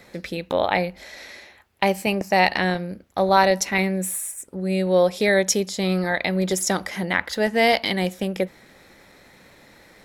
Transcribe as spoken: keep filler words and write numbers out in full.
to people. I I think that um, a lot of times we will hear a teaching or and we just don't connect with it. And I think it's